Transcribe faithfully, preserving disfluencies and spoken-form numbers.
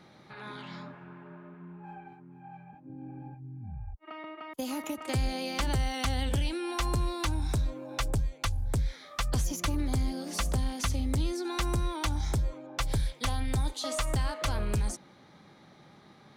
Deja que te lleve el ritmo, así es que me gusta así mismo. La noche está pa' más.